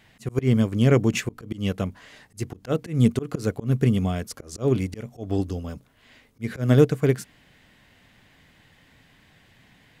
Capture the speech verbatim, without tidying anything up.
время вне рабочего кабинета. Депутаты не только законы принимают, сказал лидер облдумы. Михаил Налетов, Александр.